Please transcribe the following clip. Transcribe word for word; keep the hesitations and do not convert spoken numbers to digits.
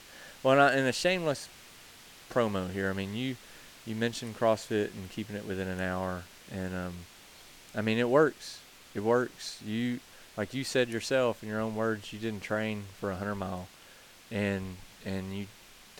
Well, and, I, and a shameless promo here. I mean, you you mentioned CrossFit and keeping it within an hour, and um, I mean, it works. It works. You, like you said yourself in your own words, you didn't train for a hundred mile, and and you